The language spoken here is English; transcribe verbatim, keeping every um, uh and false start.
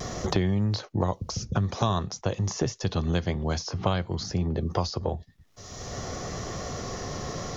Dunes, rocks, and plants that insisted on living where survival seemed impossible.